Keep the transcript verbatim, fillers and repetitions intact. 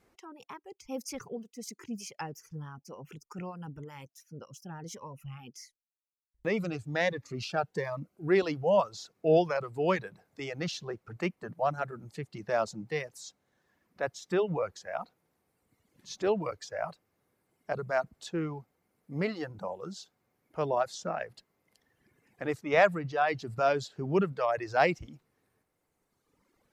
Tony Abbott heeft zich ondertussen kritisch uitgelaten over het coronabeleid van de Australische overheid. Even if mandatory shutdown really was all that avoided the initially predicted one hundred fifty thousand deaths, that still works out, still works out at about two million dollars per life saved. And if the average age of those who would have died is eighty,